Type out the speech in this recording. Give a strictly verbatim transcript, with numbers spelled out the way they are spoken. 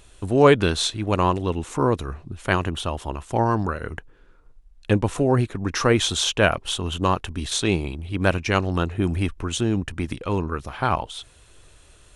To avoid this, he went on a little further and found himself on a farm road. And before he could retrace his steps so as not to be seen, he met a gentleman whom he presumed to be the owner of the house.